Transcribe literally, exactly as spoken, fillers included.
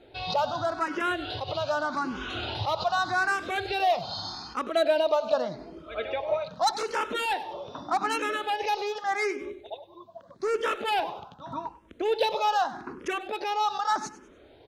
जादूगर भाईजान अपना गाना बंद, अपना गाना बंद करे, अपना गाना बंद करें। ओ तू चुप, अपना गाना बंद कर, लीड मेरी। तू चुप, तू चुप कर, चुप करो मनस।